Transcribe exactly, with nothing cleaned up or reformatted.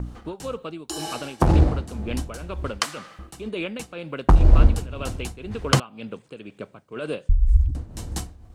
ஒவ்வொரு பதிவுக்கும் அதனை உறுதிப்படுத்தும் எண் வழங்கப்படும் என்றும் இந்த எண்ணை பயன்படுத்தி பதிவு நிலவரத்தை தெரிந்து கொள்ளலாம் என்றும் தெரிவிக்கப்பட்டுள்ளது.